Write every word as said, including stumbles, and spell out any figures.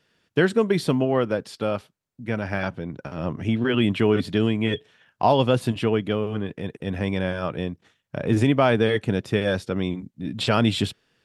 there's going to be some more of that stuff going to happen. Um, he really enjoys doing it. All of us enjoy going and, and, and hanging out. And uh, as anybody there can attest, I mean, Johnny's just